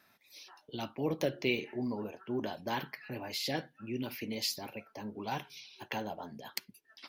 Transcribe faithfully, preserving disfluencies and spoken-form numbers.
La porta té una obertura d'arc rebaixat i una finestra rectangular a cada banda.